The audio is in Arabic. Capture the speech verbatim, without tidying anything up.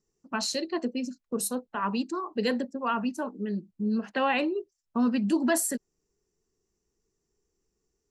فالشركه تبتدي تاخد كورسات عبيطه بجد، بتبقى عبيطه من من محتوى علمي. هما بيدوك بس